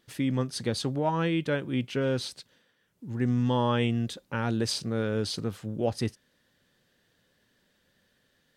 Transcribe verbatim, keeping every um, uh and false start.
a few months ago. So why don't we just remind our listeners sort of what it